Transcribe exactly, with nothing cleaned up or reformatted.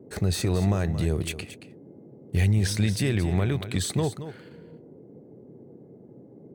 Их носила мать девочки. И они слетели у малютки с ног.